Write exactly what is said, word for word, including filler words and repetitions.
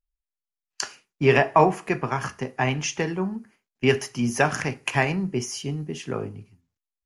Ihre aufgebrachte Einstellung wird die Sache kein bisschen beschleunigen.